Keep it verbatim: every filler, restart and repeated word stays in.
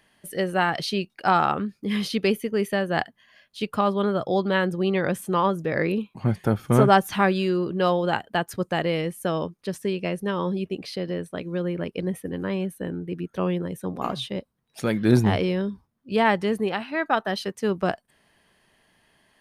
Is that she, um, she basically says that she calls one of the old man's wiener a snozzberry. What the So fuck? that's how you know that that's what that is. So just so you guys know, you think shit is like really like innocent and nice, and they be throwing like some wild shit It's like Disney. at you. Yeah, Disney. I hear about that shit too, but